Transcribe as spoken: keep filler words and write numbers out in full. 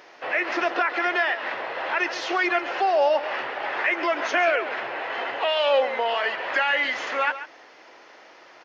Into the back of the net, and it's Sweden four, England two. Oh my days,